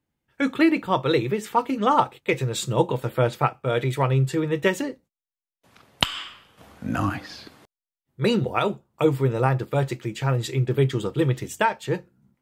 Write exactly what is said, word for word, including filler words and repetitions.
who clearly can't believe it's fucking luck getting a snog off the first fat bird he's run into in the desert. Nice. Meanwhile, over in the land of vertically challenged individuals of limited stature,